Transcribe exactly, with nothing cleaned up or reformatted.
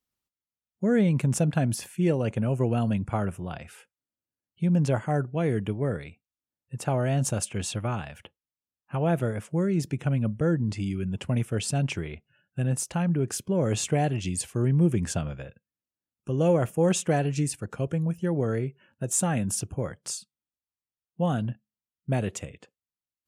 Worrying can sometimes feel like an overwhelming part of life. Humans are hardwired to worry. It's how our ancestors survived. However, if worry is becoming a burden to you in the twenty-first century, then it's time to explore strategies for removing some of it. Below are four strategies for coping with your worry that science supports. one. Meditate.